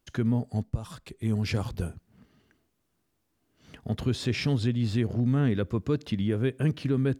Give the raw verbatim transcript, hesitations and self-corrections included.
en parc et en jardin. Entre ces Champs-Élysées roumains et la popote, il y avait un kilomètre